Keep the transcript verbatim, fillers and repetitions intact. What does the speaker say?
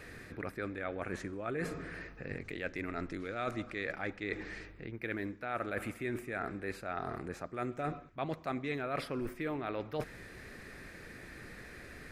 Depuración de aguas residuales, eh, que ya tiene una antigüedad y que hay que incrementar la eficiencia de esa, de esa planta. Vamos también a dar solución a los dos